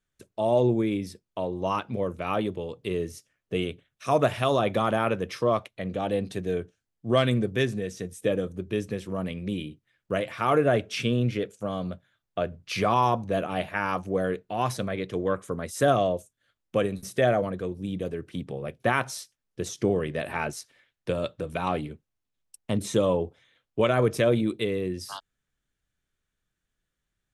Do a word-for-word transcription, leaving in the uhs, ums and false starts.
always a lot more valuable is the how the hell I got out of the truck and got into the running the business instead of the business running me, right? How did I change it from a job that I have where awesome, I get to work for myself, but instead I want to go lead other people. Like that's the story that has the, the value. And so what I would tell you is